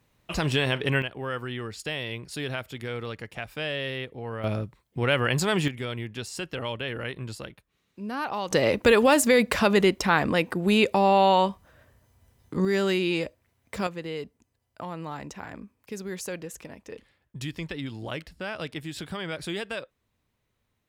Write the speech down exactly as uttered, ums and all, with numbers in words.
sometimes you didn't have internet wherever you were staying, so you'd have to go to like a cafe or a whatever. And sometimes you'd go and you'd just sit there all day, right? And just like... Not all day, but it was very coveted time. Like we all really coveted online time because we were so disconnected. Do you think that you liked that? Like if you, so coming back, so you had that